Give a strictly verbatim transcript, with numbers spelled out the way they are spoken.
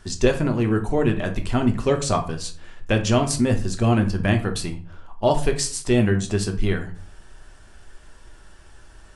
It's definitely recorded at the county clerk's office that John Smith has gone into bankruptcy. All fixed standards disappear.